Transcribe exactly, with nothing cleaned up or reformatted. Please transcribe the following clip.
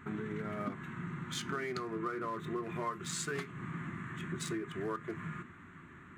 The uh, screen on the radar is a little hard to see, but you can see it's working.